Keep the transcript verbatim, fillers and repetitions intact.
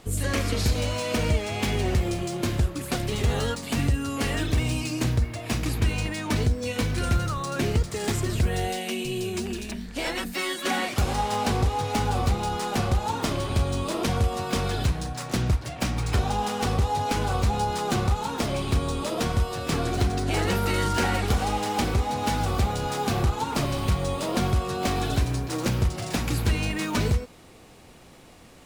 Such a shame we fucked it up, you and me. Cause baby, when you're gone, all it does is rain. And it feels like oh, oh, oh. And it feels like oh, cause baby, when